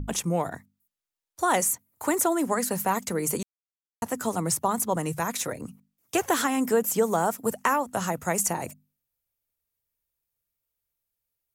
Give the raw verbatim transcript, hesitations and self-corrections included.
much more. Plus, Quince only works with factories that use ethical and responsible manufacturing. Get the high-end goods you'll love without the high price tag.